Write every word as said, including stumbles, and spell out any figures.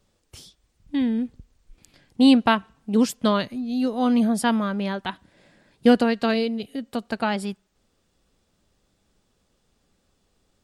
Hmm. Niinpä, just noin, on ihan samaa mieltä. Joo, toi, toi, totta kai sit